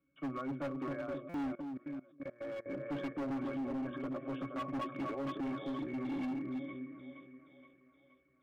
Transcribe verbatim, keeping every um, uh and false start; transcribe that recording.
τουλάχιστον επηρεαστεί τους επόμενους μήνες κατά πόσο θα έχουμε ακυρώσεις